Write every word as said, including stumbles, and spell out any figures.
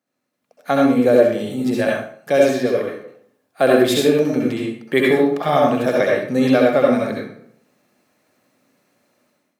आंनि गारिनि इन्जिना गाज्रि जाबाय आरो बिसोरो बुंदों दि बेखौ फाहामनो थाखाय नै लाख रां नांगोन।